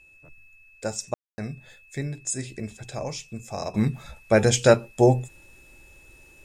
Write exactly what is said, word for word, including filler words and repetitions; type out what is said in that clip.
Das Wappen findet sich in vertauschten Farben bei der Stadt Burgk.